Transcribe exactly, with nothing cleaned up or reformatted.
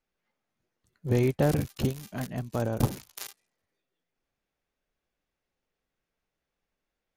Waiter, king and emperor.